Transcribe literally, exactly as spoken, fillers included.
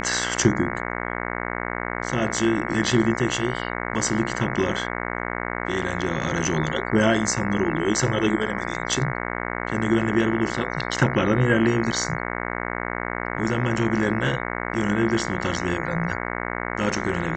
çökük. Sadece erişebildiğin tek şey basılı kitaplar, eğlence aracı olarak veya insanlar oluyor. İnsanlara da güvenemediğin için kendi güvenli bir yer bulursan kitaplardan ilerleyebilirsin. O yüzden bence hobilerine yönelebilirsin o tarz bir evrende. Daha çok yönelebilirsin.